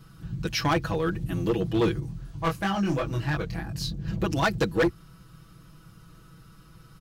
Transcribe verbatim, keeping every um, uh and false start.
The tricolored and little blue are found in wetland habitats, but like the great